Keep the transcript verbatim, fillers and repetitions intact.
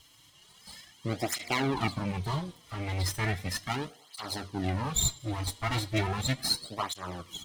Notifiqueu al promotor, al Ministeri Fiscal, als acollidors i als pares biològics dels menors.